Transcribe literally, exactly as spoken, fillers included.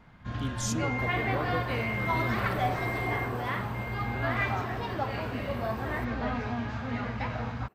il suo capoluogo è Manila.